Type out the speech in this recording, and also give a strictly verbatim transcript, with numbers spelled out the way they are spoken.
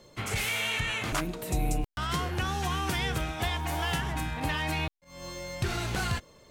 nineteen